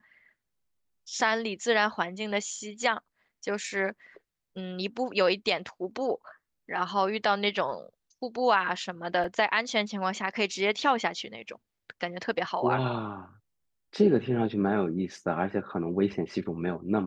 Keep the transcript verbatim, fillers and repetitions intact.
山里自然环境的溪降，就是嗯一步有一点徒步，然后遇到那种瀑布啊什么的，在安全情况下可以直接跳下去那种，感觉特别好玩儿。哇，这个听上去蛮有意思的，而且可能危险系数没有那么